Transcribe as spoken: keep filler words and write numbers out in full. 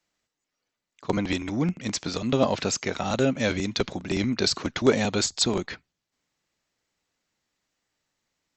Kommen wir nun insbesondere auf das gerade erwähnte Problem des Kulturerbes zurück.